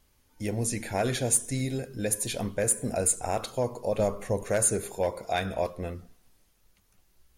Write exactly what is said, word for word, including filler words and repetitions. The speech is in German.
Ihr musikalischer Stil lässt sich am besten als Art Rock oder Progressive Rock einordnen.